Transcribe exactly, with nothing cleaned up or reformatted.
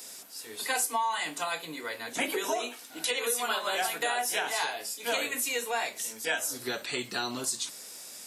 Seriously. Look how small I am talking to you right now. Do you really? You can't even see my legs like that? Yes. yes. You can't really. even see his legs. Yes. We've got paid downloads that you